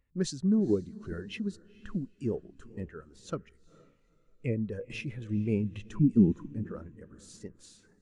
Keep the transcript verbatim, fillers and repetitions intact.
Missus Milroy declared she was too ill to enter on the subject, and uh, she has remained too ill to enter on it ever since.